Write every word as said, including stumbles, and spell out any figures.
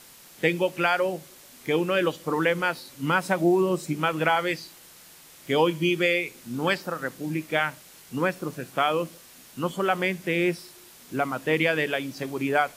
Tengo claro que uno de los problemas más agudos y más graves que hoy vive nuestra República, nuestros estados, no solamente es la materia de la inseguridad,